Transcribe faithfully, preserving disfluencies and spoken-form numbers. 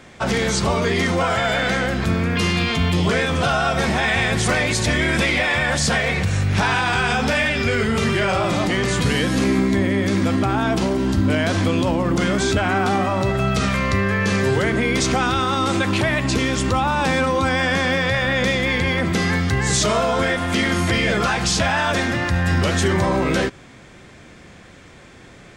His holy word, with loving hands raised to the air, say hallelujah. It's written in the Bible that the Lord will shout when He's come to catch His bride away. So if you feel like shouting, but you won't let